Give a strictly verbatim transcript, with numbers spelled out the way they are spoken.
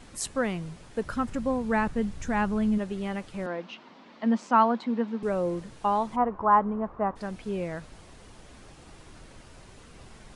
Spring, the comfortable, rapid traveling in a Vienna carriage, and the solitude of the road all had a gladdening effect on Pierre.